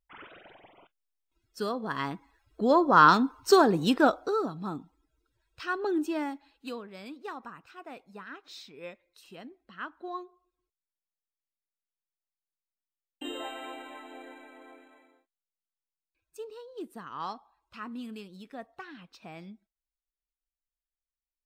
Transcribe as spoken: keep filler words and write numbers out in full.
昨晚国王做了一个噩梦，他梦见有人要把他的牙齿全拔光。今天一早，他命令一个大臣